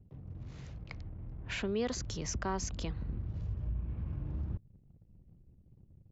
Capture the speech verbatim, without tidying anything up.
шумерские сказки